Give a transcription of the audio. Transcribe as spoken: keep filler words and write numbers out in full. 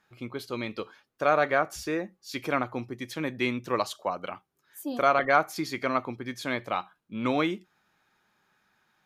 che in questo momento tra ragazze si crea una competizione dentro la squadra. Sì. Tra ragazzi si crea una competizione tra noi